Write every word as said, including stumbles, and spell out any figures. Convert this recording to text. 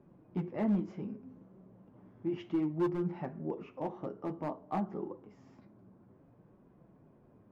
if anything, which they wouldn't have watched or heard about otherwise.